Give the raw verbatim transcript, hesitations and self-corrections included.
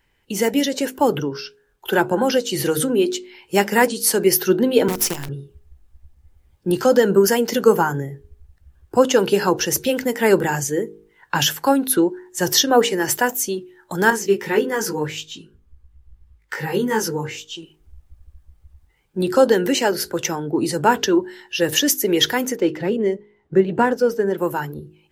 i zabierze cię w podróż, która pomoże ci zrozumieć, jak radzić sobie z trudnymi emocjami. Nikodem był zaintrygowany. Pociąg jechał przez piękne krajobrazy, aż w końcu zatrzymał się na stacji o nazwie Kraina Złości. Kraina Złości. Nikodem wysiadł z pociągu i zobaczył, że wszyscy mieszkańcy tej krainy byli bardzo zdenerwowani